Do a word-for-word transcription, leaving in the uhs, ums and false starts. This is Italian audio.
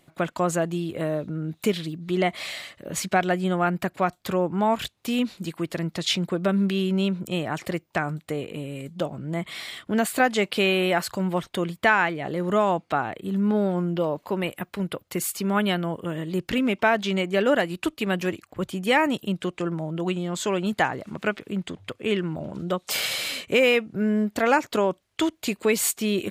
qualcosa di eh, terribile. Si parla di novantaquattro morti, di cui trentacinque bambini e altrettante eh, donne. Una strage che ha sconvolto l'Italia, l'Europa, il mondo, come appunto testimoniano eh, le prime pagine di allora di tutti i maggiori quotidiani in tutto il mondo, quindi non solo in Italia, ma proprio in tutto il mondo. E mh, tra l'altro tutti questi